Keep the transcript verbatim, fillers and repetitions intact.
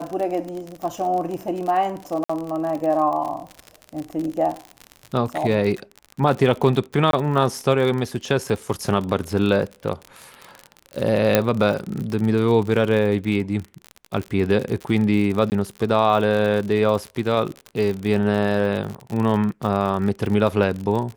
pure che facevano un riferimento, non, non è che era niente di che. Ok, insomma. Ma ti racconto più una, una storia che mi è successa e forse una barzelletta. Eh, vabbè, de- mi dovevo operare i piedi, al piede, e quindi vado in ospedale, dei hospital, e viene uno a mettermi la flebo,